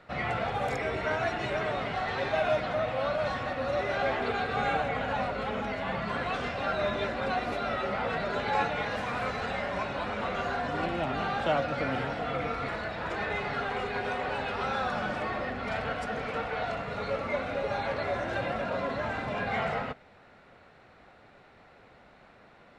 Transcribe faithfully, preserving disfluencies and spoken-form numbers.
आपको समझ